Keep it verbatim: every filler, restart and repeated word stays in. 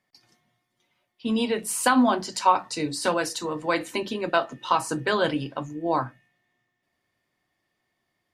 He needed someone to talk to so as to avoid thinking about the possibility of war.